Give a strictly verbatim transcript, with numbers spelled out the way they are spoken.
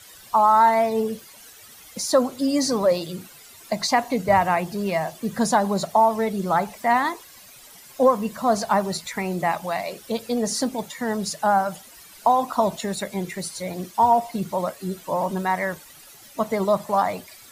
I so easily accepted that idea because I was already like that, or because I was trained that way, in, in the simple terms of all cultures are interesting, all people are equal, no matter what they look like.